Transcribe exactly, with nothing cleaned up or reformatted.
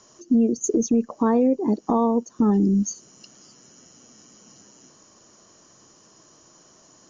Use is required at all times.